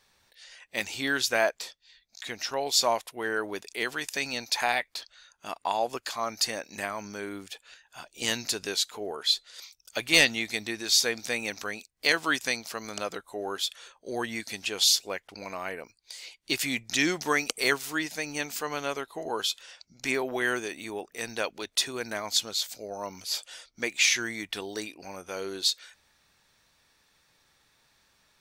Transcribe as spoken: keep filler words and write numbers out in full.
And here's that control software with everything intact, uh, all the content now moved uh, into this course. Again, you can do this same thing and bring everything from another course, or you can just select one item. If you do bring everything in from another course, be aware that you will end up with two announcements forums. Make sure you delete one of those.